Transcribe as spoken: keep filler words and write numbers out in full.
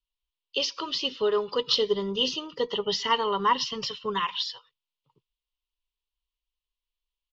És com si fóra un cotxe grandíssim que travessara la mar sense afonar-se.